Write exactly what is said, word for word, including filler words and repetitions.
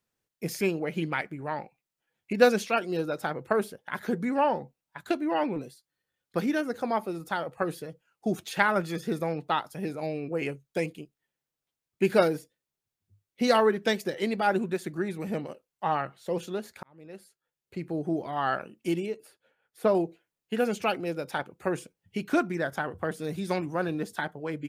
and seeing where he might be wrong. He doesn't strike me as that type of person. I could be wrong. I could be wrong on this. But he doesn't come off as the type of person who challenges his own thoughts and his own way of thinking, because he already thinks that anybody who disagrees with him are socialists, communists, people who are idiots. So he doesn't strike me as that type of person. He could be that type of person, and he's only running this type of way